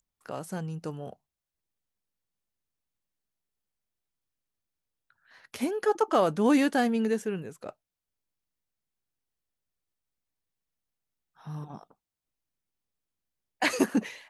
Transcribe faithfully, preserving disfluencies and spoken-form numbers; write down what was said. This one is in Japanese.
か、さんにんとも。喧嘩とかはどういうタイミングでするんですか？はあ。